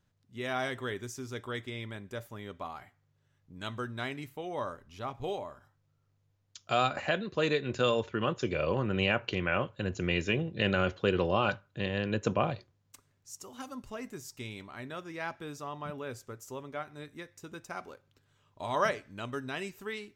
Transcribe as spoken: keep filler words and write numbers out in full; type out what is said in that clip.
Yeah, I agree. This is a great game and definitely a buy. Number ninety-four, Japor. Uh, hadn't played it until three months ago, and then the app came out, and it's amazing, and I've played it a lot, and it's a buy. Still haven't played this game. I know the app is on my list, but still haven't gotten it yet to the tablet. All right, number ninety-three,